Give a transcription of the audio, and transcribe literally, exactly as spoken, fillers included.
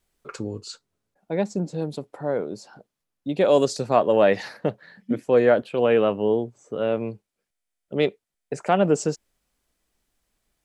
towards? I guess in terms of pros, you get all the stuff out of the way before your actual A levels. Um, I mean, it's kind of the system.